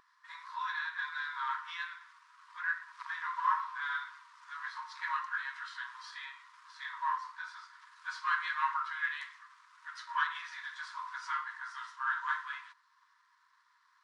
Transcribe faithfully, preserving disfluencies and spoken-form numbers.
included, and then uh, Ian put it, made a box, and the results came out pretty interesting. We'll see, we'll see in the box. This is this might be an opportunity. It's quite easy to just hook this up because there's very likely